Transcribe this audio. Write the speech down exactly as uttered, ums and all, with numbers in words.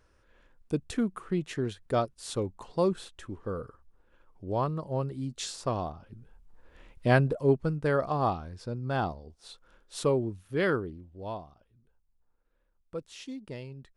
The two creatures got so close to her, one on each side, and opened their eyes and mouths so very wide. But she gained